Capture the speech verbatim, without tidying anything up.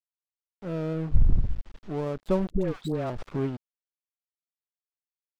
呃，我中介是要 free。